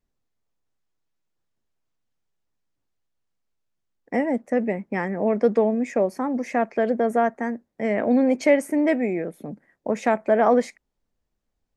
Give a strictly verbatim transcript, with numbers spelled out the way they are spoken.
Evet, tabii. Yani orada doğmuş olsan bu şartları da zaten e, onun içerisinde büyüyorsun. O şartlara alışkın.